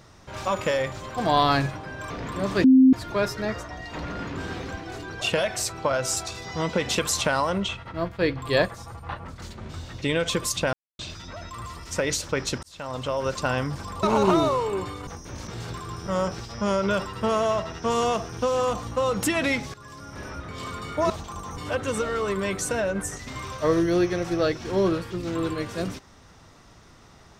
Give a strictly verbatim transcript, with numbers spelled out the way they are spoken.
Okay. Come on. You wanna play Chex Quest next? Chex Quest. You wanna play Chips Challenge? You wanna play Gex? Do you know Chips Challenge? Cause I used to play Chips Challenge all the time. Oh! Uh, oh no. Oh, oh, oh, oh, Diddy! What? That doesn't really make sense. Are we really gonna be like, oh, this doesn't really make sense?